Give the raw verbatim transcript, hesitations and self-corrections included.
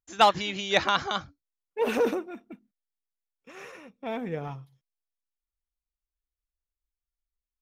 制造 T P 呀、啊！哎呀，